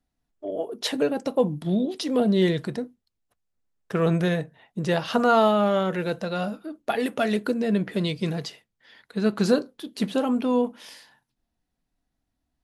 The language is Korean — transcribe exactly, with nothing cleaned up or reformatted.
어, 책을 갖다가 무지 많이 읽거든? 그런데 이제 하나를 갖다가 빨리빨리 끝내는 편이긴 하지. 그래서 그 사- 집사람도